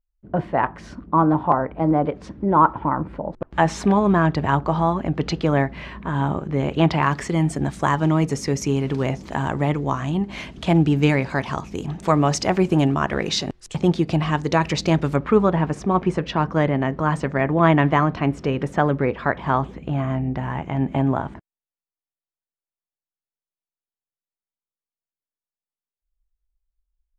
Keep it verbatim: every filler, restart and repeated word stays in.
effects on the heart and that it's not harmful. A small amount of alcohol, in particular uh, the antioxidants and the flavonoids associated with uh, red wine, can be very heart healthy. Foremost, everything in moderation. I think you can have the doctor's stamp of approval to have a small piece of chocolate and a glass of red wine on Valentine's Day to celebrate heart health and, uh, and, and love.